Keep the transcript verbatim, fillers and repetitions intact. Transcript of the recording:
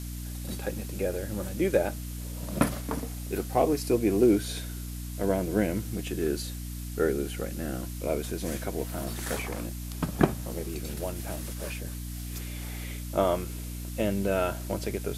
and tighten it together. And when I do that, it'll probably still be loose around the rim, which it is very loose right now, but obviously there's only a couple of pounds of pressure in it, or maybe even one pound of pressure. Um, and uh, once I get those